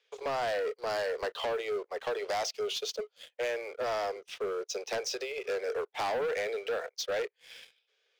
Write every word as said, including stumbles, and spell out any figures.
my my my cardio my cardiovascular system, and um, for its intensity and or power and endurance, right?